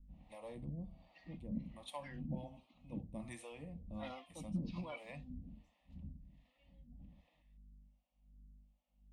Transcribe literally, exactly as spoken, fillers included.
nào đây đúng không? Kiểu nó cho những bom nổ toàn thế giới ấy. Ờ, À, để sản xuất trong người ấy.